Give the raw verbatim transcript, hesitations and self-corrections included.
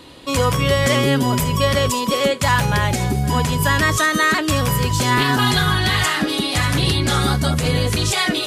Opirere mo ti kere mi de Germany. Mo di international music.